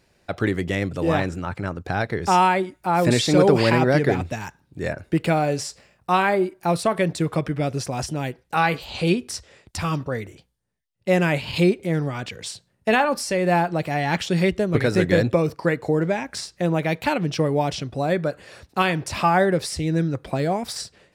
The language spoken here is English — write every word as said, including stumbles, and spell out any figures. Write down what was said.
a pretty big game, but the yeah. Lions knocking out the Packers. I, I finishing was so with the winning happy record. About that. Yeah. Because I, I was talking to a couple people about this last night. I hate Tom Brady and I hate Aaron Rodgers. And I don't say that like I actually hate them. Like because I think they're, they're both great quarterbacks. And like I kind of enjoy watching them play, but I am tired of seeing them in the playoffs